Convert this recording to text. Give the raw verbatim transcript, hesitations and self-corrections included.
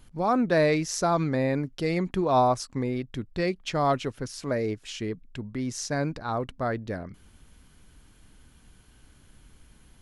One day some men came to ask me to take charge of a slave ship to be sent out by them.